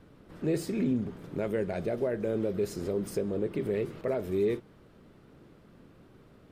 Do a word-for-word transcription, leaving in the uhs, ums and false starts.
nesse limbo, na verdade, aguardando a decisão de semana que vem para ver